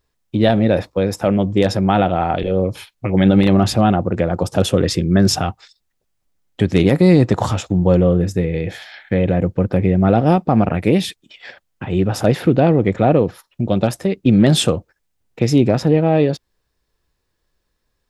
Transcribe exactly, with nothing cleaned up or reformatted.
Y ya, mira, después de estar unos días en Málaga, yo recomiendo mínimo una semana porque la Costa del Sol es inmensa. Yo te diría que te cojas un vuelo desde el aeropuerto aquí de Málaga para Marrakech y ahí vas a disfrutar porque, claro, un contraste inmenso. Que sí, que vas a llegar y vas